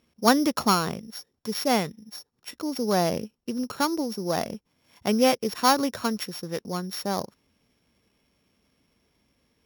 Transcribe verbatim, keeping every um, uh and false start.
One declines, descends, trickles away, even crumbles away, and yet is hardly conscious of it oneself.